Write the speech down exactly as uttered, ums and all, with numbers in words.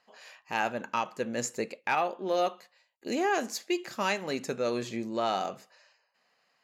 Have an optimistic outlook. Yeah, speak kindly to those you love.